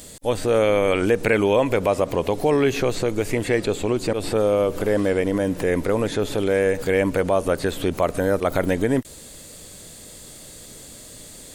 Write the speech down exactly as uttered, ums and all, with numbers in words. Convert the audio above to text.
O să le preluăm pe baza protocolului și o să găsim și aici o soluție. O să creăm evenimente împreună și o să le creăm pe baza acestui parteneriat la care ne gândim.